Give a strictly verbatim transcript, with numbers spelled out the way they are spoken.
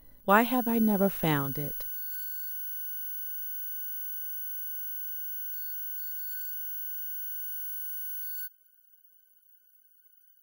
Why have I never found it?